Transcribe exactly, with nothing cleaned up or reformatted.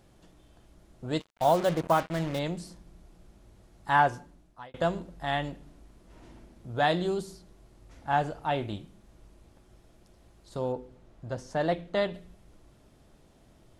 with all the department names as item and values as I D. So the selected